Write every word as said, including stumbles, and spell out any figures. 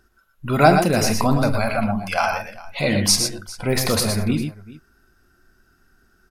Durante la seconda guerra mondiale, Helms prestò servizio